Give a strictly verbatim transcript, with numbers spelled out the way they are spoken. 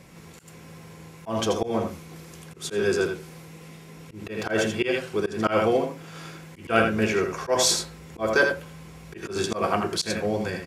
Onto horn. You'll see there's a indentation here where there's no horn. You don't measure across like that because there's not one hundred percent horn there.